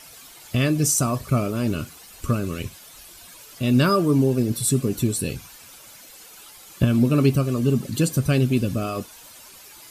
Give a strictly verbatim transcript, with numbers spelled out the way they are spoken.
and the South Carolina primary. And now we're moving into Super Tuesday. And we're going to be talking a little bit, just a tiny bit about